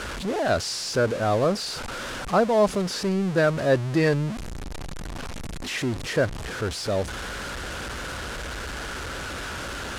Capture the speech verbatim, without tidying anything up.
"Yes," said Alice. "I've often seen them at din—" She checked herself.